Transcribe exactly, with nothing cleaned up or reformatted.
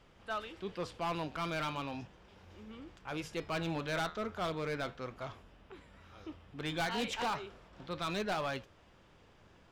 Dali? Tuto s pánom kameramanom. Uh-huh. A vy ste pani moderátorka alebo redaktorka? Brigádnička? Aj, aj. To tam nedávajte.